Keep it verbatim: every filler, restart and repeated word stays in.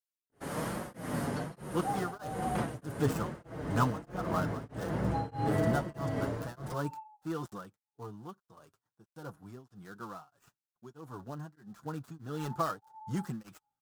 Look to your right. It's official. No one's got a ride like this. There's nothing else that sounds like, feels like, or looks like the set of wheels in your garage. With over one hundred twenty-two million parts, you can make